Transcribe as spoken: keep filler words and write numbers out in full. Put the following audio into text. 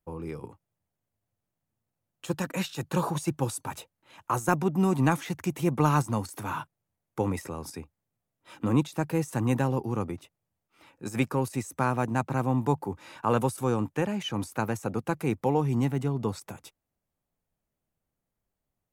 Čo tak ešte trochu si pospať a zabudnúť na všetky tie bláznovstvá, pomyslel si. No nič také sa nedalo urobiť. Zvykol si spávať na pravom boku, ale vo svojom terajšom stave sa do takej polohy nevedel dostať.